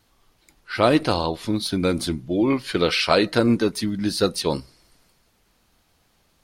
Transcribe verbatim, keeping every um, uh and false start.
Scheiterhaufen sind ein Symbol für das Scheitern der Zivilisation.